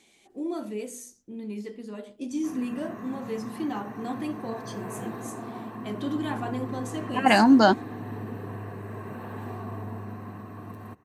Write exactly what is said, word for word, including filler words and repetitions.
uma vez no início do episódio e desliga uma vez no final. Não tem corte nas cenas. É tudo gravado em um plano de sequência. Caramba!